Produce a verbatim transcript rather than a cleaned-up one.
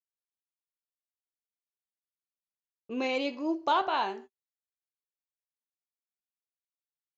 Mary Gu Papa.